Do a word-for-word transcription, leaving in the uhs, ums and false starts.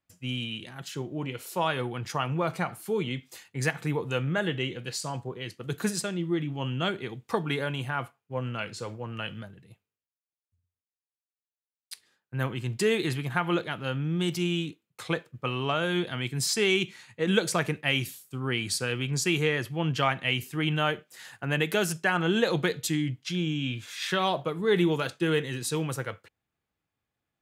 the actual audio file and try and work out for you exactly what the melody of this sample is. But because it's only really one note, it will probably only have one note, so one note melody. And then what we can do is we can have a look at the MIDI clip below, and we can see it looks like an A three. So we can see here it's one giant A three note, and then it goes down a little bit to G sharp, but really all that's doing is it's almost like a